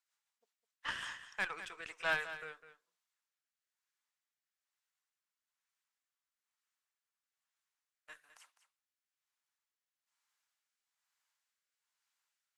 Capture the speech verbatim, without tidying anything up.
Öyle ucubelikler yapıyorum. Evet.